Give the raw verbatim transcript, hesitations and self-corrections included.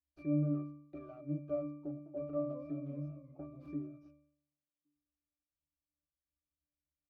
de los elamitas con otras naciones conocidas.